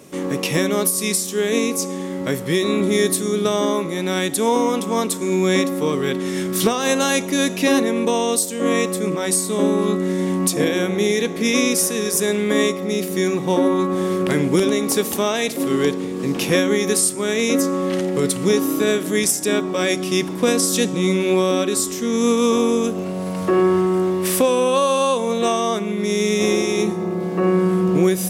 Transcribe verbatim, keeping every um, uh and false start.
I cannot see straight. I've been here too long and I don't want to wait for it. Fly like a cannonball straight to my soul. Tear me to pieces and make me feel whole. I'm willing to fight for it and carry this weight, but with every step I keep questioning what is true. Fall on me with